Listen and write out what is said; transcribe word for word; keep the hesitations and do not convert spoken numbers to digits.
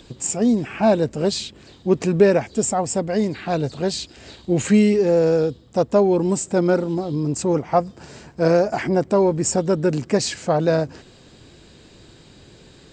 تسعين حالة غش، والبارح تسعة وسبعين حالة غش، وفي تطور مستمر من سوء الحظ. احنا توا بصدد الكشف على